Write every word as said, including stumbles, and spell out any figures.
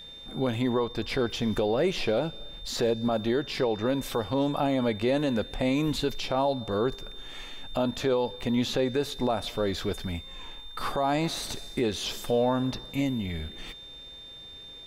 when he wrote the church in Galatia, said, "My dear children, for whom I am again in the pains of childbirth, until," can you say this last phrase with me? "Christ is formed in you."